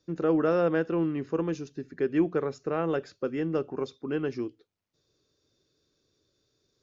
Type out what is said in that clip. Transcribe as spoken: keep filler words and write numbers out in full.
El centre haurà d'emetre un informe justificatiu que restarà en l'expedient del corresponent ajut.